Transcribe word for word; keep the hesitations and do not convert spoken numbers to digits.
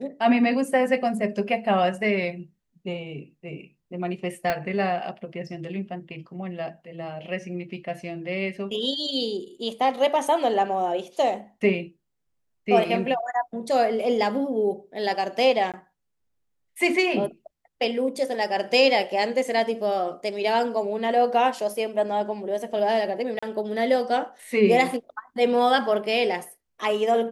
A mí me gusta ese concepto que acabas de, de, de, de manifestar de la apropiación de lo infantil, como en la, de la resignificación de eso. Sí, y está repasando en la moda, ¿viste? Sí, Por sí, ejemplo, en- ahora mucho el, el labubu en la cartera, sí, o sí, peluches en la cartera, que antes era tipo, te miraban como una loca, yo siempre andaba con boludeces colgadas de la cartera y me miraban como una loca, y ahora es sí. tipo más de moda porque las idol